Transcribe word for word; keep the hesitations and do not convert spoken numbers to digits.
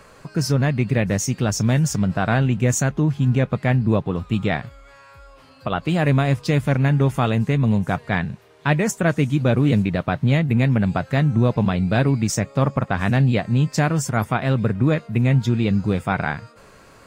ke zona degradasi klasemen sementara Liga satu hingga pekan dua puluh tiga. Pelatih Arema F C Fernando Valente mengungkapkan, ada strategi baru yang didapatnya dengan menempatkan dua pemain baru di sektor pertahanan yakni Charles Rafael berduet dengan Julian Guevara.